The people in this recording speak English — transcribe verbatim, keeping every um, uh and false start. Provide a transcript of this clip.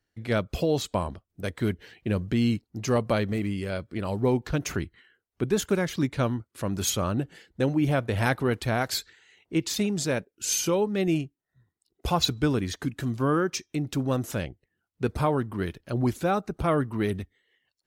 uh, pulse bomb that could, you know, be dropped by maybe, uh, you know, a rogue country. But this could actually come from the sun. Then we have the hacker attacks. It seems that so many possibilities could converge into one thing, the power grid. And without the power grid,